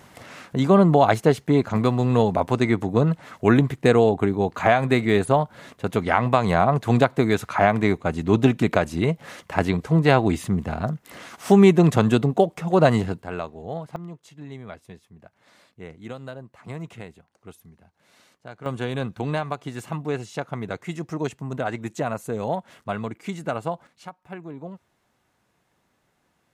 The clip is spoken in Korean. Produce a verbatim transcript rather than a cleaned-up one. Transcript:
이거는 뭐 아시다시피 강변북로 마포대교 부근 올림픽대로 그리고 가양대교에서 저쪽 양방향 동작대교에서 가양대교까지 노들길까지 다 지금 통제하고 있습니다. 후미등 전조등 꼭 켜고 다니셔달라고 삼육칠일 님이 말씀했습니다. 예, 이런 날은 당연히 켜야죠. 그렇습니다. 자, 그럼 저희는 동네 한바퀴즈 삼 부에서 시작합니다. 퀴즈 풀고 싶은 분들 아직 늦지 않았어요. 말머리 퀴즈 달아서 샵 팔구일공